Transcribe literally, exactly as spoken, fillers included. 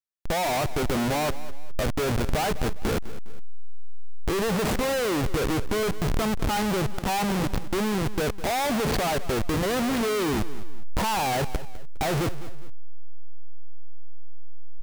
cross as a mark of their discipleship. It is a phrase that refers to some kind of common experience that all disciples in every age had as a